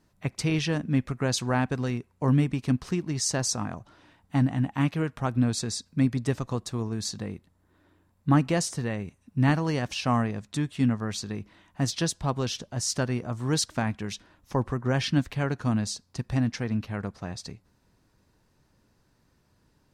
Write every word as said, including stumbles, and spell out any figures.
Ectasia may progress rapidly or may be completely sessile, and an accurate prognosis may be difficult to elucidate. My guest today, Natalie Afshari of Duke University, has just published a study of risk factors for progression of keratoconus to penetrating keratoplasty.